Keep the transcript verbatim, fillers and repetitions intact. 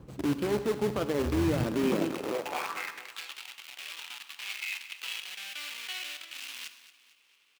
¿Y quién se ocupa del día a día?